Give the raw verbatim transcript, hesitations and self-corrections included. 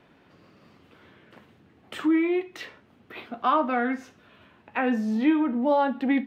Treat others as you would want to be